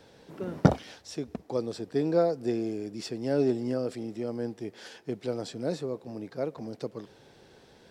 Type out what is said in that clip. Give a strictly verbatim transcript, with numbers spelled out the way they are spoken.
Se, cuando se tenga de diseñado y delineado definitivamente el Plan Nacional, se va a comunicar como esta por